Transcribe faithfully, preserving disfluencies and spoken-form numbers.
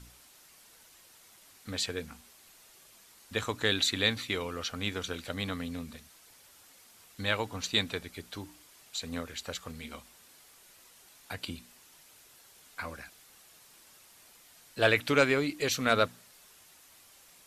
Me sereno. Dejo que el silencio o los sonidos del camino me inunden. Me hago consciente de que tú, Señor, estás conmigo. Aquí. Ahora. La lectura de hoy es una adaptación.